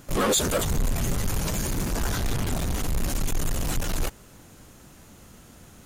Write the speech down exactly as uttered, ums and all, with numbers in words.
¿Puedes sentar?